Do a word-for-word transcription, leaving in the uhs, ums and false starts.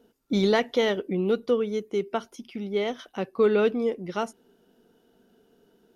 Il acquiert une notoriété particulière à Cologne grâce